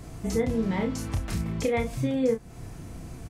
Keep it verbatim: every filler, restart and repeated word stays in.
animales classés